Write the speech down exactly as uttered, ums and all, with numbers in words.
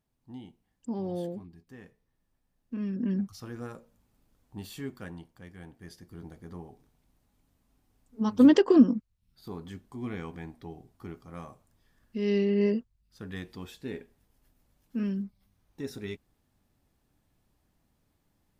に申し込んでて、うんうん、なんかそれがにしゅうかんにいっかいぐらいのペースで来るんだけど、まとめてくんの？そうじゅっこぐらいお弁当来るから、へえ。それ冷凍して、うん。でそれ